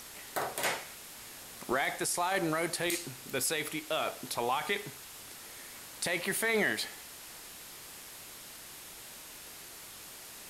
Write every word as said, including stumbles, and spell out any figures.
Rack the slide and rotate the safety up. To lock it, take your fingers,